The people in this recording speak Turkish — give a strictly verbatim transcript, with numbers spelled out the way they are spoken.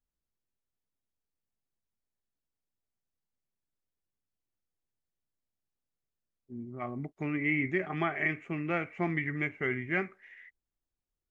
Vallahi bu konu iyiydi ama en sonunda son bir cümle söyleyeceğim.